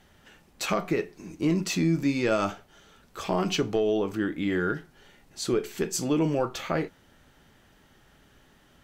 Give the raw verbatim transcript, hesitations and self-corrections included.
tuck it into the uh, concha bowl of your ear so it fits a little more tight.